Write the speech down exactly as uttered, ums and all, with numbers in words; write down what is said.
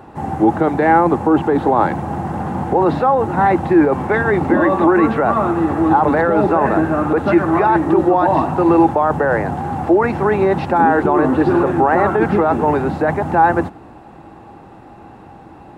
will come down the first base line. Well, the Solheim two, a very, very well, pretty truck out of Arizona. But you've got to watch the little Barbarian. forty-three inch tires on it. This is a brand new truck, only the second time it's